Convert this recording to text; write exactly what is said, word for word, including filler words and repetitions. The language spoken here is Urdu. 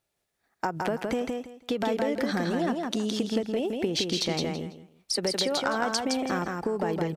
اب وقت ہے کہ بائبل کہانی آپ کی خدمت میں پیش کی جائے۔ سو بچوں، آج میں آپ کو بائبل